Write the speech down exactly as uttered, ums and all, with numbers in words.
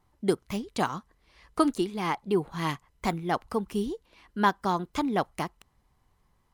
được thấy rõ, không chỉ là điều hòa, thanh lọc không khí, mà còn thanh lọc cả